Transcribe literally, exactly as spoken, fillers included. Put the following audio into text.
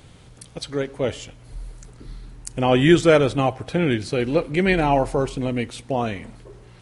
That's a great question. And I'll use that as an opportunity to say, look, give me an hour first and let me explain.